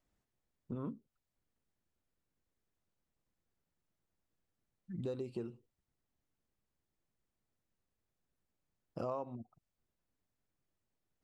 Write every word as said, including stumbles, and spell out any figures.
مم. ده ليه كده؟ اه.